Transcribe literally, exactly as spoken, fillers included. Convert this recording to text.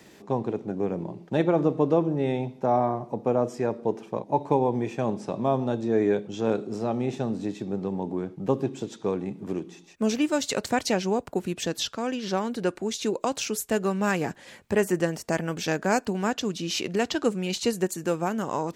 konkretnego remontu. Najprawdopodobniej ta operacja potrwa około miesiąca. Mam nadzieję, że za miesiąc dzieci będą mogły do tych przedszkoli wrócić. Możliwość otwarcia żłobków i przedszkoli rząd dopuścił od szóstego maja. Prezydent Tarnobrzega tłumaczył dziś, dlaczego w mieście zdecydowano o